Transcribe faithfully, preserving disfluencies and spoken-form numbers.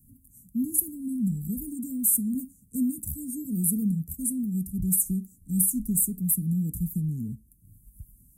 Nous allons maintenant revalider ensemble et mettre à jour les éléments présents dans votre dossier ainsi que ceux concernant votre famille.